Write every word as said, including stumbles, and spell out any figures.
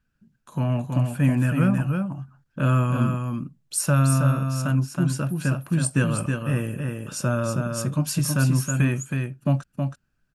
quand, quand on fait une erreur, euh, ça, ça nous pousse à faire plus d'erreurs. Et ça, c'est comme si ça nous fait